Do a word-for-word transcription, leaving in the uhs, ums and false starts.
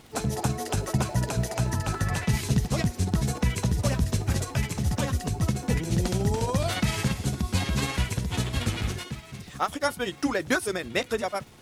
African Spirit tous les deux semaines, mercredi à part.